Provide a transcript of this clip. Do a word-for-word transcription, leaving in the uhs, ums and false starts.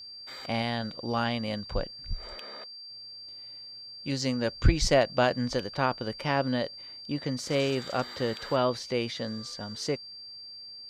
and line input. Using the preset buttons at the top of the cabinet, you can save up to twelve stations, um, six